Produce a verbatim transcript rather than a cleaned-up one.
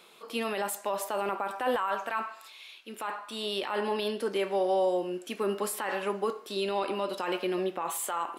me la sposta da una parte all'altra, infatti al momento devo tipo impostare il robottino in modo tale che non mi passa